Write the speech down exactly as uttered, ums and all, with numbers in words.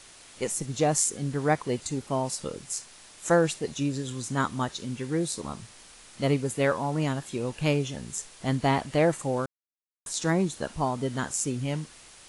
It suggests indirectly two falsehoods. First, that Jesus was not much in Jerusalem, that he was there only on a few occasions, and that, therefore, it's strange that Paul did not see him